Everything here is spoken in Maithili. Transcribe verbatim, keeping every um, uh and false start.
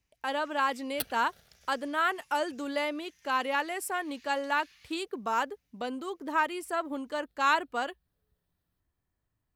अरब राजनेता अदनान अल दुलैमीक कार्यालयसँ निकललाक ठीक बाद बन्दूकधारीसब हुनकर कार पर .